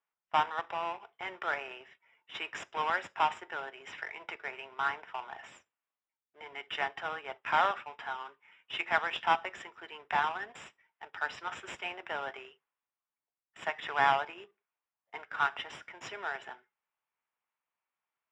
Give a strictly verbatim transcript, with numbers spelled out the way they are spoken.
Vulnerable and brave, she explores possibilities for integrating mindfulness. And in a gentle yet powerful tone, she covers topics including balance and personal sustainability, sexuality, and conscious consumerism.